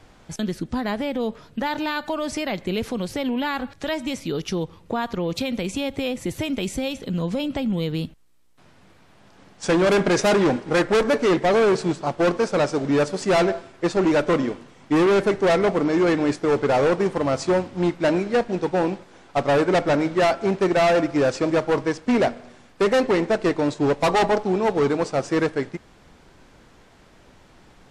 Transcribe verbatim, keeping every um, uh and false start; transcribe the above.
de su paradero, darla a conocer al teléfono celular tres uno ocho, cuatro ocho siete, seis seis nueve nueve. Señor empresario, recuerde que el pago de sus aportes a la seguridad social es obligatorio y debe efectuarlo por medio de nuestro operador de información mi planilla punto com a través de la planilla integrada de liquidación de aportes Pila. Tenga en cuenta que con su pago oportuno podremos hacer efectivo